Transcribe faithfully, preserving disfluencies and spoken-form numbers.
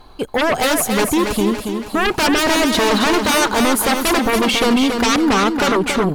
OS વતીથી હું તમારા જોહરતા અને સફળ ભવિષ્યની કામના કરું છું.